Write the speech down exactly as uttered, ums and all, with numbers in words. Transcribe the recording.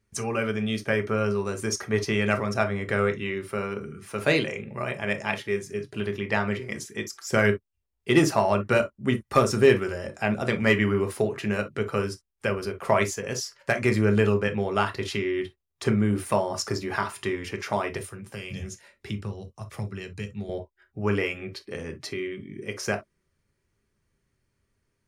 it's all over the newspapers, or there's this committee and everyone's having a go at you for, for failing, right? And it actually is it's politically damaging. It's it's so it is hard, but we persevered with it. And I think maybe we were fortunate because there was a crisis. That gives you a little bit more latitude to move fast because you have to, to try different things. Yeah. People are probably a bit more willing to, uh, to accept